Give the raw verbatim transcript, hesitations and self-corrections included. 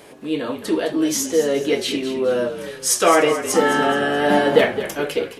you know, to at least uh, get you uh, started uh, there. Okay.